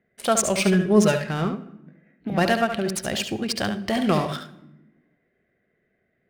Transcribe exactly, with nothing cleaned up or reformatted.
Das auch schon in Osaka. Wobei, da war, glaube ich, zweispurig dann dennoch